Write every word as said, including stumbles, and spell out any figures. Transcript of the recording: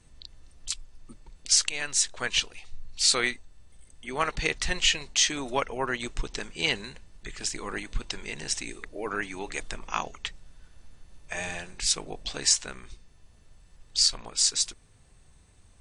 scan sequentially. So you, you want to pay attention to what order you put them in, because the order you put them in is the order you will get them out. And so we'll place them somewhat system.